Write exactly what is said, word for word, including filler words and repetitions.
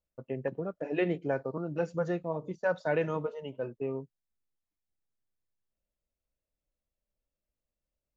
Important है, थोड़ा पहले निकला करो ना। दस बजे का ऑफिस है, आप साढ़े नौ बजे निकलते हो।